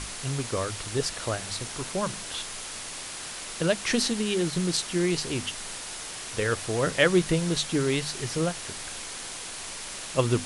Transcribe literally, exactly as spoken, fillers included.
in regard to this class of performance. Electricity is a mysterious agent. Therefore, everything mysterious is electric. Of the